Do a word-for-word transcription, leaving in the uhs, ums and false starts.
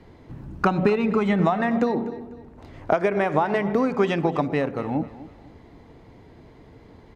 comparing equation one and to, अगर मैं one and two equation को कंपेयर करूं